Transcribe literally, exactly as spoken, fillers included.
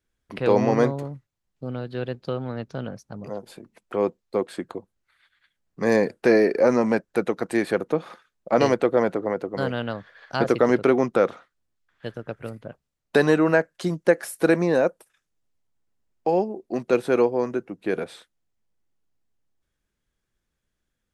en Que todo momento. uno, uno llore en todo momento no está mal. Ah, sí, todo tóxico. Me, te, ah, no, me, te toca a ti, ¿cierto? Ah, no, me Sí. toca, me toca, me toca a No, mí. no, no. Me Ah, sí, toca a te mí toca, preguntar. te toca preguntar. ¿Tener una quinta extremidad o un tercer ojo donde tú quieras?